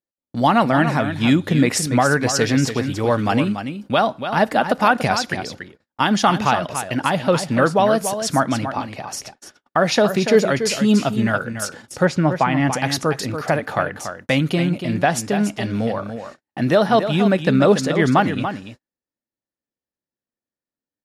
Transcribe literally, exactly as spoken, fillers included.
Want to learn how you can make smarter decisions with your money? Well, I've got the podcast for you. I'm Sean Piles, and I host NerdWallet's Smart Money Podcast. Our show features our team of nerds, personal finance experts in credit cards, banking, investing, and more. And they'll help you make the most of your money